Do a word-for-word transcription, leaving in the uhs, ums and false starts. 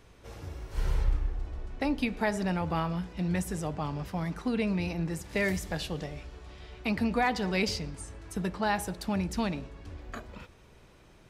Thank you, President Obama and Missus Obama, for including me in this very special day. And congratulations to the class of twenty twenty.